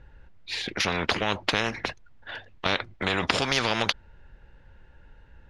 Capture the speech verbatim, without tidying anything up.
J'en ai trois en tête. Ouais, mais le premier vraiment